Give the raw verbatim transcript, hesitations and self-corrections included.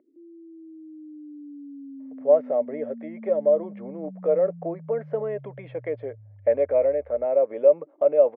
અફવા સાંભળી હતી કે અમારું જૂનું ઉપકરણ કોઈ પણ સમયે તૂટી શકે છે. એને કારણે થનારા વિલંબ અને